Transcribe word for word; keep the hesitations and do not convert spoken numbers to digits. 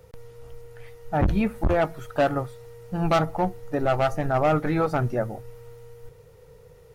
Allí fue a buscarlos un barco de la Base Naval Río Santiago.